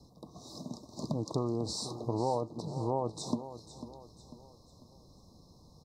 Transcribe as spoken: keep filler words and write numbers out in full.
Notorious Rod, Rod.